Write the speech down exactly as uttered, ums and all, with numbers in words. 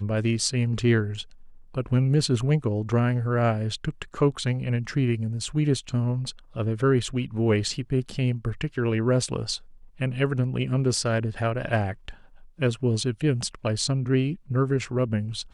by these same tears. But when Missus Winkle, drying her eyes, took to coaxing and entreating in the sweetest tones of a very sweet voice, he became particularly restless, and evidently undecided how to act, as was evinced by sundry nervous rubbings